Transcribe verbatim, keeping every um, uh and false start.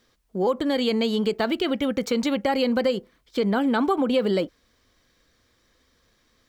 ஓட்டுநர் என்னை இங்கே தவிக்க விட்டுவிட்டு சென்று விட்டார் என்பதை என்னால் நம்ப முடியவில்லை.